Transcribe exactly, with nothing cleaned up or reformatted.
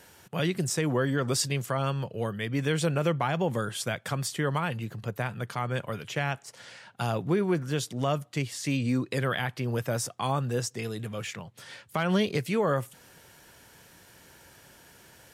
Well, you can say where you're listening from, or maybe there's another Bible verse that comes to your mind. You can put that in the comment or the chats. Uh, we would just love to see you interacting with us on this daily devotional. Finally, if you are a